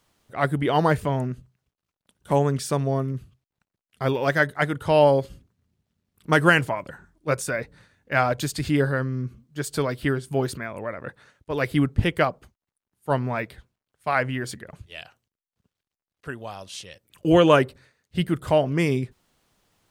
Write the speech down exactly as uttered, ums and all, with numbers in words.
I could be on my phone calling someone. I like I, I could call my grandfather, let's say, uh, just to hear him, just to like hear his voicemail or whatever. But like he would pick up from like five years ago. Yeah. Pretty wild shit. Or like he could call me